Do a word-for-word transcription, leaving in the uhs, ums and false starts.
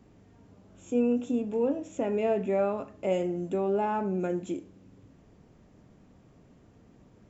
Sim Kee Boon Samuel Dyer and Dollah Majid